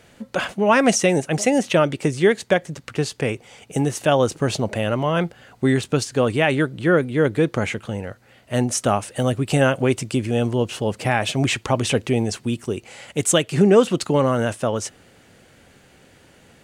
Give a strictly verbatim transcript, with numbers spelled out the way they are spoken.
Why am I saying this? I'm saying this, John, because you're expected to participate in this fella's personal pantomime where you're supposed to go, yeah, you're you're a, you're a good pressure cleaner and stuff. And like, we cannot wait to give you envelopes full of cash. And we should probably start doing this weekly. It's like, who knows what's going on in that fella's